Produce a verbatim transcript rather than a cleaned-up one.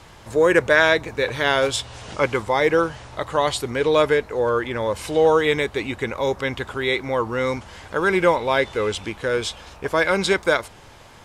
Avoid a bag that has a divider across the middle of it, or you know, a floor in it that you can open to create more room. I really don't like those, because if I unzip that